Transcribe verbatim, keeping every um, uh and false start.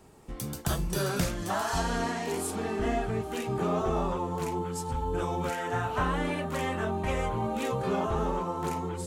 Under the lights when everything goes, nowhere to hide when I'm getting you close.